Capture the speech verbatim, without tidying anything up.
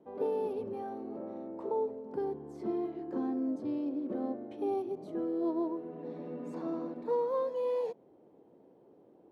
뛰며 코끝을 간지럽히죠. 사랑이